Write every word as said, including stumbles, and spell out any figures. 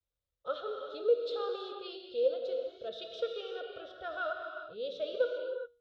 अहं किम् इच्छामि इति केनचित् प्रशिक्षकेन पृष्टः एषैव।